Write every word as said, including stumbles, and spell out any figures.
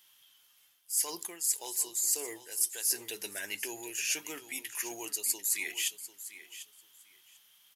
Sulkers also served as president of the Manitoba Sugar Beet Growers Association.